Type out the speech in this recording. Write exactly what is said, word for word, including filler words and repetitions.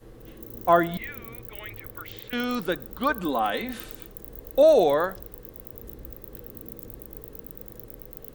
Are you going to pursue the good life, or